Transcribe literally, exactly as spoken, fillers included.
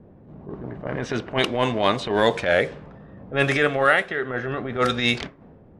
We're going to be fine. It says zero point one one, so we're okay. And then to get a more accurate measurement, we go to the